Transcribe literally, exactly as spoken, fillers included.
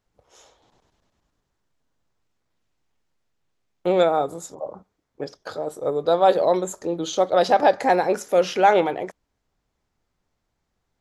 Ja, das war echt krass. Also da war ich auch ein bisschen geschockt, aber ich habe halt keine Angst vor Schlangen. Mein Ex